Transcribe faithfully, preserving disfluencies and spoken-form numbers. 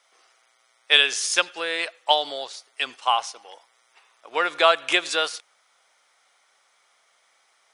It is simply almost impossible. The Word of God gives us